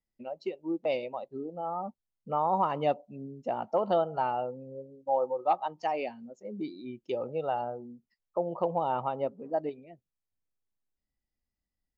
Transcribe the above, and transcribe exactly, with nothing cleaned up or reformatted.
nói chuyện vui vẻ, mọi thứ nó nó hòa nhập, ừm, chả tốt hơn là, ngồi một góc ăn chay à? Nó sẽ bị, kiểu như là, không không hòa hòa nhập với gia đình ấy.